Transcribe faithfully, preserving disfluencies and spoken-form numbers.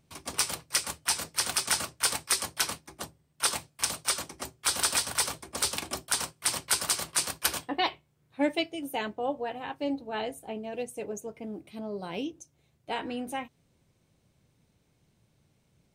Okay, perfect example. What happened was I noticed it was looking kind of light. That means I